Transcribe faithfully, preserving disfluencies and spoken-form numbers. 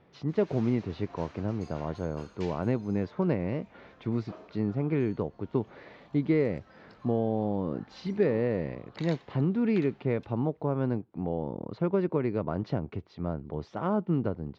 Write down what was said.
진짜 고민이 되실 것 같긴 합니다. 맞아요. 또 아내분의 손에 주부습진 생길 일도 없고, 또 이게 뭐 집에 그냥 단둘이 이렇게 밥 먹고 하면은 뭐 설거지거리가 많지 않겠지만 뭐 쌓아둔다든지